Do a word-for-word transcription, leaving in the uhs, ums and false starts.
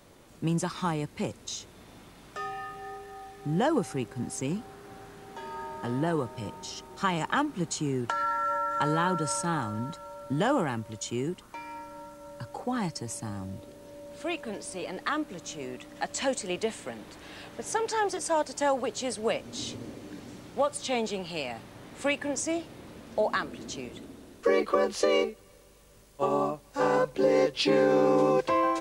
means a higher pitch. Lower frequency, a lower pitch. Higher amplitude, a louder sound. Lower amplitude, a quieter sound. Frequency and amplitude are totally different, but sometimes it's hard to tell which is which. What's changing here? Frequency or amplitude? Frequency or amplitude.